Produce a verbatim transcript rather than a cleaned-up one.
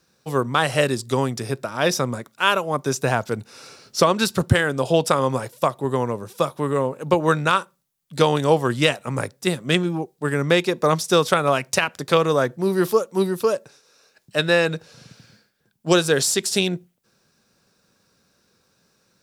over, my head is going to hit the ice. I'm like, I don't want this to happen. So I'm just preparing the whole time. I'm like, fuck, we're going over. Fuck, we're going. But we're not going over yet. I'm like, damn, maybe we're going to make it. But I'm still trying to like tap Dakota, like move your foot, move your foot. And then what is there? sixteen